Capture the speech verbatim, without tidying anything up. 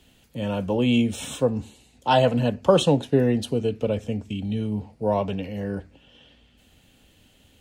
And I believe from, I haven't had personal experience with it, but I think the new Robin Air